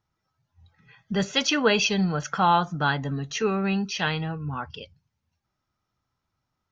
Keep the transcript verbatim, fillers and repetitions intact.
The situation was caused by the maturing China market.